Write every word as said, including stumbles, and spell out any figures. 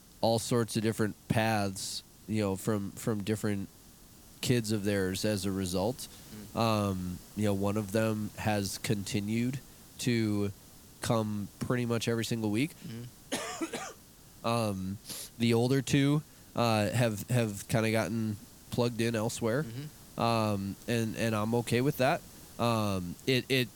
all sorts of different paths, you know, from, from different kids of theirs as a result. Mm. Um, you know, one of them has continued to come pretty much every single week. Mm. um, the older two uh, have have kind of gotten plugged in elsewhere, mm-hmm. um, and and I'm okay with that. Um, it it